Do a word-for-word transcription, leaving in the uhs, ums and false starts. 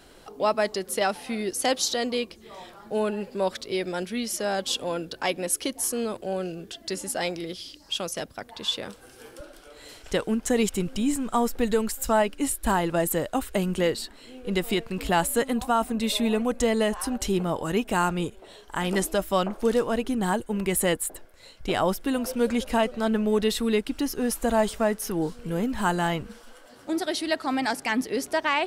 Arbeitet sehr viel selbstständig und macht eben ein Research und eigene Skizzen und das ist eigentlich schon sehr praktisch, ja. Der Unterricht in diesem Ausbildungszweig ist teilweise auf Englisch. In der vierten Klasse entwarfen die Schüler Modelle zum Thema Origami. Eines davon wurde original umgesetzt. Die Ausbildungsmöglichkeiten an der Modeschule gibt es österreichweit so nur in Hallein. Unsere Schüler kommen aus ganz Österreich.